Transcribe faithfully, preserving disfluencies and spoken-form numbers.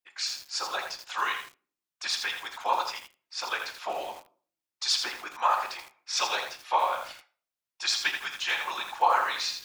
X, select three. To speak with quality, select four. To speak with marketing, select five. To speak with general inquiries,